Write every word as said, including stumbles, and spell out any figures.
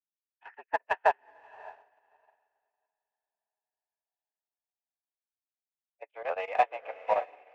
It's really, I think, important.